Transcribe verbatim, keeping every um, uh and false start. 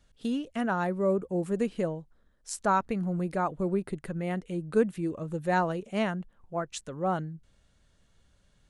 He and I rode over the hill, stopping when we got where we could command a good view of the valley and watch the run.